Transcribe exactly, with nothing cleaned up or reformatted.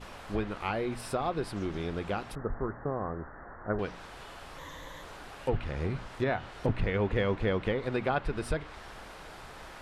when I saw this movie and they got to the first song, I went, okay, yeah, okay, okay, okay, okay. And they got to the second.